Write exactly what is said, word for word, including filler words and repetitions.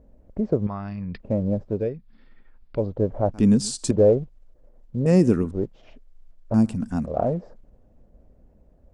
Peace of mind came yesterday, positive happiness today, neither of which I can analyze.